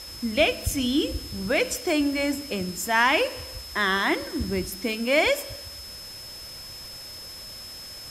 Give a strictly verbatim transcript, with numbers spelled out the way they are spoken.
Let's see which thing is inside and which thing is